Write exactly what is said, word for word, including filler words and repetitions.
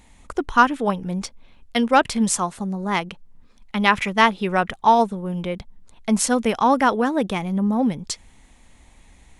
the pot of ointment and rubbed himself on the leg, and after that he rubbed all the wounded, and so they all got well again in a moment.